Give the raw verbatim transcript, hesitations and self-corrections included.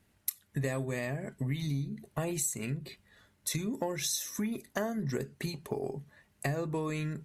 There were really, I think, two or three hundred people elbowing